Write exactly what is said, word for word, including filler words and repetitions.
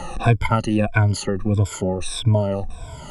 Hypatia answered with a forced smile.